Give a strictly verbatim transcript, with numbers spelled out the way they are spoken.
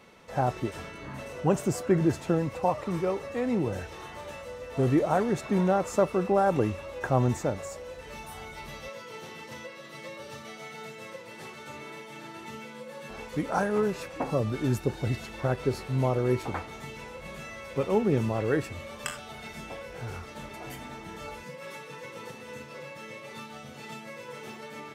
Tap here. Once the spigot is turned, talk can go anywhere. Though the Irish do not suffer gladly, common sense. The Irish pub is the place to practice moderation, but only in moderation.